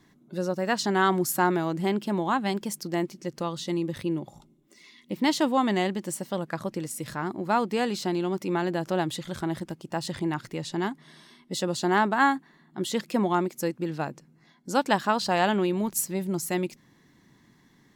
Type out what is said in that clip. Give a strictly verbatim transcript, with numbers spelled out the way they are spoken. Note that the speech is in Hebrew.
וזאת הייתה שנה עמוסה מאוד, הן כמורה והן כסטודנטית לתואר שני בחינוך. לפני שבוע מנהל בית הספר לקח אותי לשיחה, ובה הודיע לי שאני לא מתאימה לדעתו להמשיך לחנך את הכיתה שחינכתי השנה, ושבשנה הבאה אמשיך כמורה מקצועית בלבד. זאת לאחר שהיה לנו אימוץ סביב נושא מקצועי.